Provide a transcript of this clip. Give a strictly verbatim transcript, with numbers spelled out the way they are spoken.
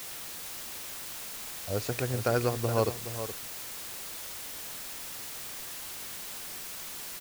على شكلك انت عايز واحدة هارد.